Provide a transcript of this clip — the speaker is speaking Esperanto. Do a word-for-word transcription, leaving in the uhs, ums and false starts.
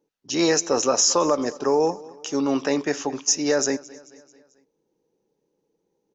Ĝi estas la sola metroo, kiu nuntempe funkcias en